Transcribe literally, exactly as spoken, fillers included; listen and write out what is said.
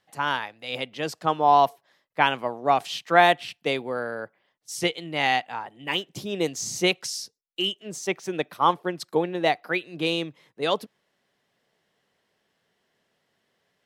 time. They had just come off kind of a rough stretch. They were sitting at uh, nineteen and six, eight and six in the conference going to that Creighton game. They ultimately